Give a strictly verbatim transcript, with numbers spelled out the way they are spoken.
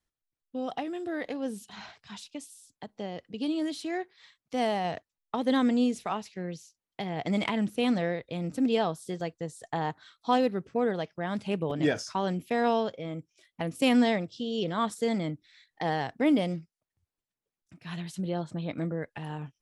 Well, I remember it was, gosh, I guess at the beginning of this year, the all the nominees for Oscars, uh, and then Adam Sandler and somebody else did like this uh, Hollywood Reporter like roundtable, and it yes. was Colin Farrell and Adam Sandler and Key and Austin and uh, Brendan. God, there was somebody else, and I can't remember. Uh,